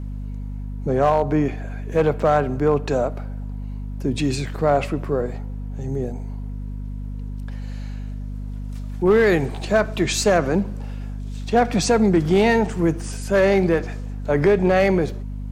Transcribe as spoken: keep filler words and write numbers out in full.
May all be edified and built up. Through Jesus Christ we pray. Amen. We're in chapter seven. Chapter seven begins with saying that a good name is